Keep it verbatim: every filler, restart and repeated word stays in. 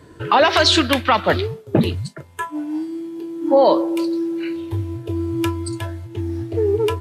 All of us should do properly. Please. Four.